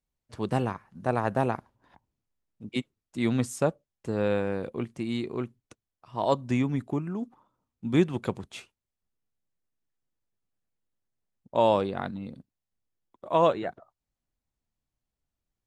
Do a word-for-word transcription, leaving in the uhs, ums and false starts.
ودلع دلع دلع. جيت يوم السبت، آه، قلت ايه؟ قلت هقضي يومي كله بيض وكابوتشي. اه يعني. اه يعني